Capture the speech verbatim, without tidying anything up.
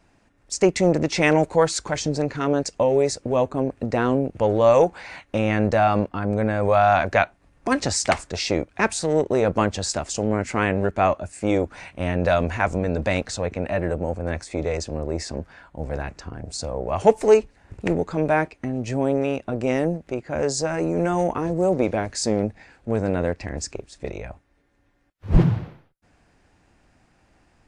Stay tuned to the channel, of course. Questions and comments always welcome down below. And um, I'm gonna, uh, I've got a bunch of stuff to shoot, absolutely a bunch of stuff. So I'm gonna try and rip out a few and um, have them in the bank so I can edit them over the next few days and release them over that time. So uh, hopefully you will come back and join me again, because uh, you know I will be back soon with another Terranscapes video.